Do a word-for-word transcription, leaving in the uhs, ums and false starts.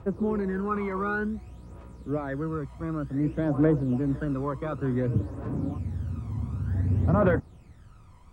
This morning in one of your runs? Right, we were experimenting with new transmissions and didn't seem to work out too good. Another